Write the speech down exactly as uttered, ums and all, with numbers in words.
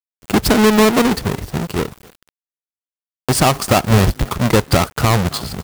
Keep sending more money to me, thank you. This Alks dot net, you couldn't get .com, which is